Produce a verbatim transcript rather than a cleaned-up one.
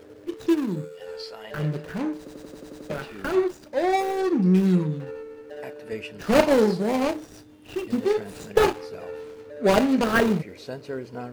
Two. And the coast, the house all knew. Activation. Trouble was, she didn't stop. One by your sensor is not